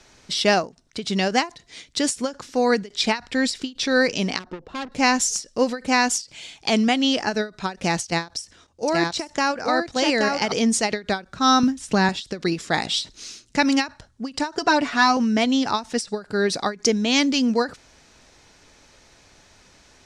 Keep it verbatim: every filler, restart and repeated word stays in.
show. Did you know that? Just look for the chapters feature in Apple Podcasts, Overcast, and many other podcast apps, or apps. check out or our player out at insider.com slash the refresh. Coming up, we talk about how many office workers are demanding work